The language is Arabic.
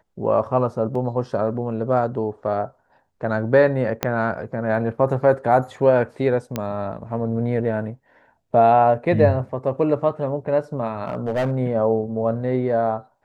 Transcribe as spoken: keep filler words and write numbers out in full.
واخلص البوم اخش على الالبوم اللي بعده. فكان عجباني، كان كان يعني الفتره اللي فاتت قعدت شويه كتير اسمع محمد منير يعني. فكده يعني مم. فترة كل فترة ممكن اسمع مغني او مغنية